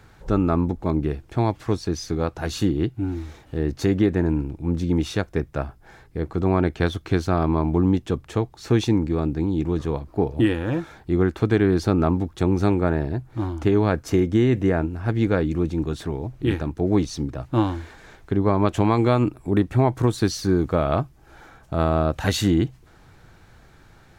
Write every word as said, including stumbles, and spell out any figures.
어떤 남북관계 평화 프로세스가 다시 음. 재개되는 움직임이 시작됐다. 그동안에 계속해서 아마 물밑 접촉, 서신 교환 등이 이루어져 왔고 예. 이걸 토대로 해서 남북 정상 간의 어. 대화 재개에 대한 합의가 이루어진 것으로 예. 일단 보고 있습니다. 어. 그리고 아마 조만간 우리 평화 프로세스가 아, 다시